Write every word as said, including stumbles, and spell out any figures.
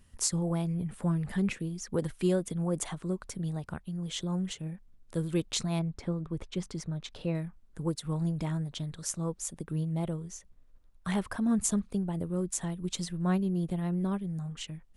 So when, in foreign countries, where the fields and woods have looked to me like our English longshore, the rich land tilled with just as much care, the woods rolling down the gentle slopes of the green meadows, I have come on something by the roadside which has reminded me that I am not in Longshore,